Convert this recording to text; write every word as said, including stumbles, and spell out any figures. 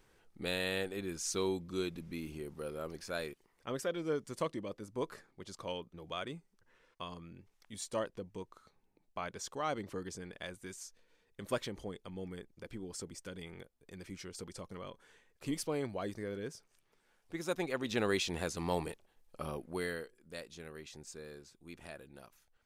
Man, it is so good to be here, brother. I'm excited. I'm excited to, to talk to you about this book, which is called Nobody. Um, you start the book by describing Ferguson as this inflection point, a moment that people will still be studying in the future, still be talking about. Can you explain why you think that is? Because I think every generation has a moment uh, where that generation says, we've had enough.